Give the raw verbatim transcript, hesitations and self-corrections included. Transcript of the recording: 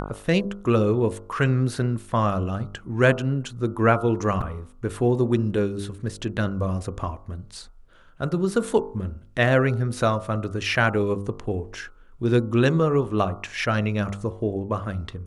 A faint glow of crimson firelight reddened the gravel drive before the windows of Mister Dunbar's apartments, and there was a footman airing himself under the shadow of the porch, with a glimmer of light shining out of the hall behind him.